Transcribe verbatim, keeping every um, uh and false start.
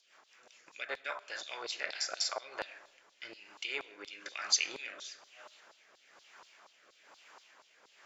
But the doctors always let us ask all that, and they were waiting to answer emails.